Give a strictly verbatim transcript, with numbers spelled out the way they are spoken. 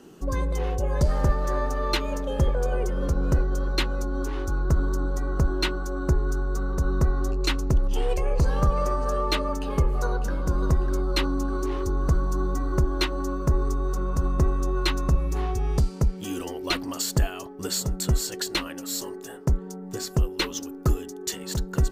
Whether you like it or not, haters all can fuck off. You don't like my style? Listen to six nine or something. This flow's with good taste, cause